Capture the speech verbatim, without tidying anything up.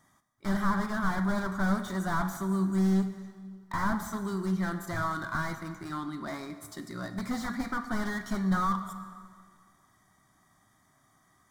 And having a hybrid approach is absolutely, absolutely hands down, I think, the only way to do it. Because your paper planner cannot